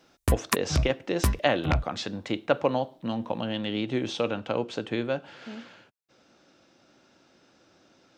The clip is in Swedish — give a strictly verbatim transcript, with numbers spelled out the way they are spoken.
ofta är skeptisk, eller kanske den tittar på något, någon kommer in i ridhuset och den tar upp sitt huvud. Mm.